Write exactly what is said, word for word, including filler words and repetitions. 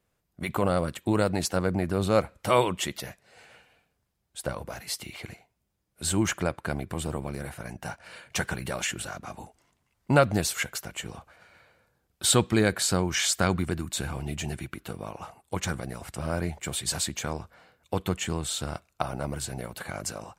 Vykonávať úradný stavebný dozor? To určite. Stavbári stíchli. S úšklapkami pozorovali referenta. Čakali ďalšiu zábavu. Na dnes však stačilo. Sopliak sa už stavby vedúceho nič nevypytoval. Očervenel v tvári, čo si zasičal, otočil sa a namrzene odchádzal.